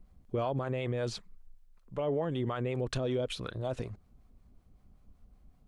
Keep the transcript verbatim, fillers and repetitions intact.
Well, my name is... But I warn you, my name will tell you absolutely nothing.